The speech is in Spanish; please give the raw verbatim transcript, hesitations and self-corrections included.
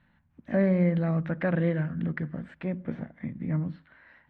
eh, la otra carrera. Lo que pasa es que, pues, eh, digamos,